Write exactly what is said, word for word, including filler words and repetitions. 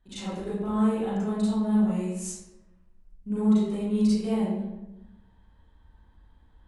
each other goodbye and went on their ways, nor did they meet again.